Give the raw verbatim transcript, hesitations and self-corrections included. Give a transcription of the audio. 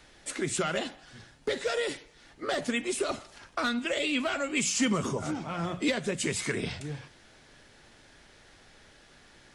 Scrisoarea pe care mi-a trimis-o Andrei Ivanovici Cimăhov. Iată ce scrie.